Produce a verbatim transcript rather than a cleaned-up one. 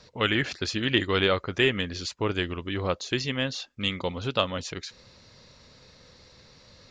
Oli ühtlasi ülikooli akadeemilise spordiklubi juhatuse esimees ning oma südameasjaks